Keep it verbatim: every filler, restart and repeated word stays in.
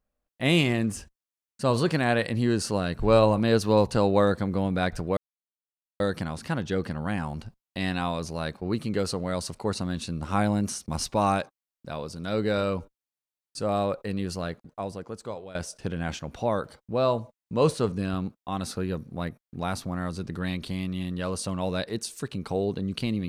And so I was looking at it, and he was like, well, I may as well tell work I'm going back to work. And I was kind of joking around. And I was like, well, we can go somewhere else. Of course, I mentioned the Highlands, my spot. That was a no-go. So, I, and he was like, I was like, let's go out west, hit a national park. Well, most of them, honestly, like last winter, I was at the Grand Canyon, Yellowstone, all that. It's freaking cold, and you can't even